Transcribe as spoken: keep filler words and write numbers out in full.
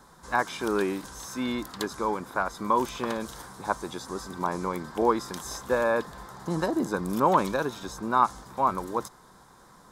actually see this go in fast motion. You have to just listen to my annoying voice instead. Man, that is annoying. That is just not fun. What's